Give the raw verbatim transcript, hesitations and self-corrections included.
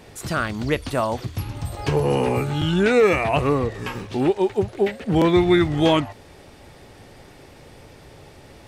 It's time, Ripto. Oh, yeah. What do we want?